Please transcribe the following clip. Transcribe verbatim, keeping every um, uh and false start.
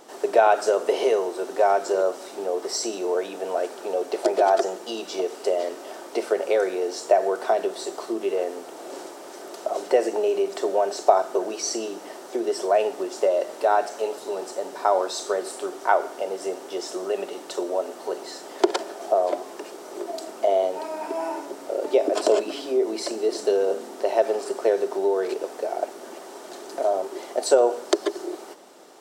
the gods of the hills, or the gods of, you know, the sea, or even like, you know, different gods in Egypt and different areas that were kind of secluded and um, designated to one spot. But we see through this language that God's influence and power spreads throughout and isn't just limited to one place. Um, and uh, yeah, and so we hear, we see this: the the heavens declare the glory of God. Um, and so